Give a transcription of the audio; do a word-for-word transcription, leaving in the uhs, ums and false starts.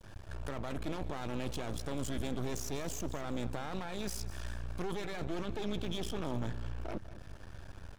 Trabalho que não para, né, Tiago? Estamos vivendo recesso parlamentar, mas para o vereador não tem muito disso não, né?